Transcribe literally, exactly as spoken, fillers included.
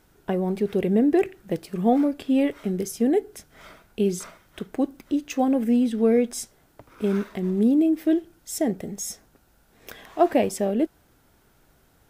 I want you to remember that your homework here in this unit is to put each one of these words in a meaningful sentence. Okay, so let's